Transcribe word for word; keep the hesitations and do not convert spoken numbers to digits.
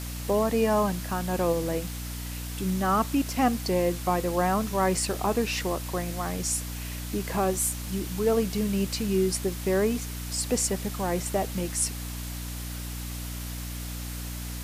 Florio and Canaroli. Do not be tempted by the round rice or other short grain rice, because you really do need to use the very specific rice that makes